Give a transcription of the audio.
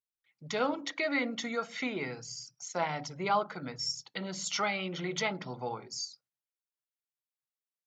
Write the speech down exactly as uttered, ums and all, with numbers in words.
"Don't give in to your fears," said the alchemist in a strangely gentle voice.